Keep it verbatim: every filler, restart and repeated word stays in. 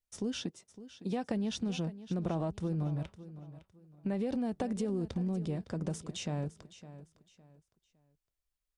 Слышать? Я, конечно же, набрала твой номер. Наверное, так делают многие, когда скучают.